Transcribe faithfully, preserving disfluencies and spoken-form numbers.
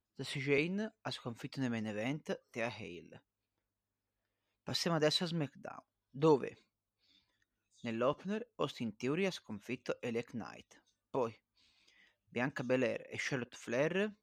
Sami Zayn ha sconfitto nel main event Thea Hale. Passiamo adesso a SmackDown, dove nell'opener Austin Theory ha sconfitto L A Knight. Poi Bianca Belair e Charlotte Flair